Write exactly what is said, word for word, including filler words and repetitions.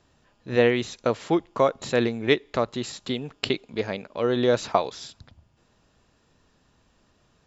There IS A Food Court Selling Red Tortoise Steamed Cake behind Aurelia's House